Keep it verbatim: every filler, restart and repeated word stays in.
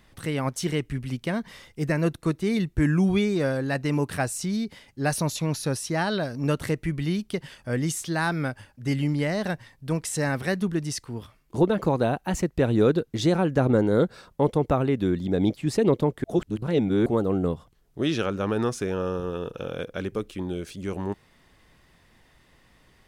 très anti-républicain. Et d'un autre côté, il peut louer euh, la démocratie, l'ascension sociale, notre République, euh, l'islam des Lumières. Donc c'est un vrai double discours. Robin Cordat, à cette période, Gérald Darmanin entend parler de l'imam Iqiyoussen en tant que proche de Brême, coin dans le Nord. Oui, Gérald Darmanin, c'est un, à l'époque une figure mondiale.